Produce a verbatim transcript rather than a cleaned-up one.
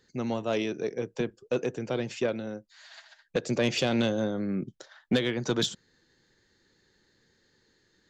na moda aí a, a, a tentar enfiar na a tentar enfiar na, na garganta das